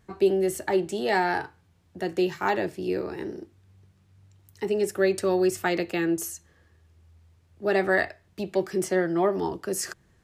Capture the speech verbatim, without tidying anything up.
being this idea that they had of you. And I think it's great to always fight against whatever people consider normal, because